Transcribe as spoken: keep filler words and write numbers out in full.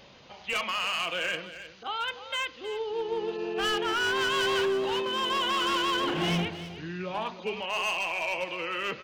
Chiamare donne giusta la comare la comare